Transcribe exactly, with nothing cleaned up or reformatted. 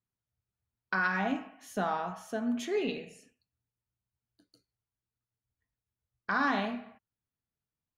I saw some trees. I